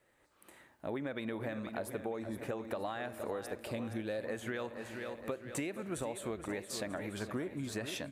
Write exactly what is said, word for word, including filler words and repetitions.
Uh, we maybe know him as the boy who killed Goliath or as the king who led Israel, but David was also a great singer. He was a great musician.